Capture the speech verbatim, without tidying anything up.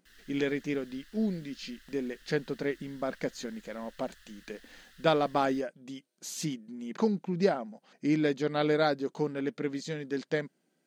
il ritiro di undici delle centotré imbarcazioni che erano partite dalla baia di Sydney. Concludiamo il giornale radio con le previsioni del tempo